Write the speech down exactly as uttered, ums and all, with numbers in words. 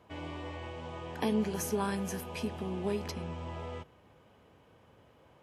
Endless lines of people waiting.